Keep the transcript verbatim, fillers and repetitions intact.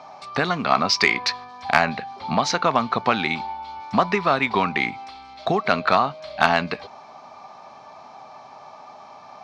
Telangana State, and Masakavankapalli, Maddivari Gondi, Kotanka, and